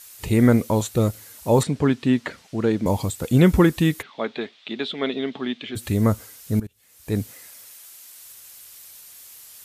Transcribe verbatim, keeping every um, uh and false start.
Themen aus der Außenpolitik oder eben auch aus der Innenpolitik. Heute geht es um ein innenpolitisches Thema, nämlich den